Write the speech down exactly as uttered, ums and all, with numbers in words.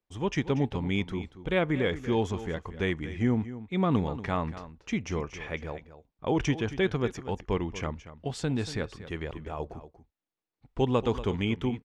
Voči tomuto mýtu prejavili aj filozofi ako David Hume, Immanuel Kant či George Hegel. A určite v tejto veci odporúčam osemdesiatu deviatu dávku. Podľa tohto mýtu